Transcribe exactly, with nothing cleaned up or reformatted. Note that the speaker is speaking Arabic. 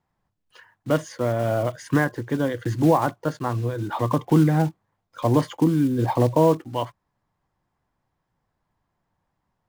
بس فسمعت كده في أسبوع قعدت أسمع الحلقات كلها، خلّصت كل الحلقات وبقى